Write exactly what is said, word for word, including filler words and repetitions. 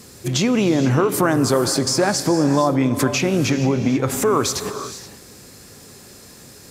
If Judy and her friends are successful in lobbying for change, it would be a first.